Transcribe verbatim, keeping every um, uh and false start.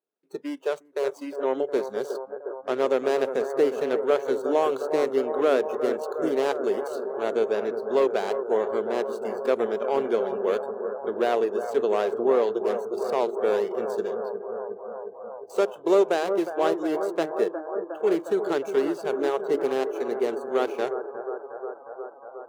to be just Fancy's normal business, another manifestation of Russia's long-standing grudge against clean athletes, rather than its blowback for Her Majesty's government ongoing work to rally the civilized world against the Salisbury incident. Such blowback is widely expected. twenty-two countries have now taken action against Russia,